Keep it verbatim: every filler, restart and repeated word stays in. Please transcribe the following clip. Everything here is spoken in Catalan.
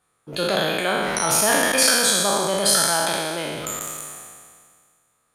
Amb tota regla, el cert és que no se'l va poder desterrar eternament.